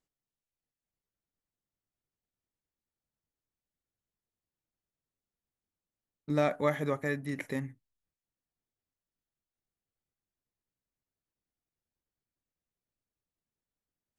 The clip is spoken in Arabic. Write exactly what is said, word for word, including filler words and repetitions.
لا، واحد وكالة دي التاني.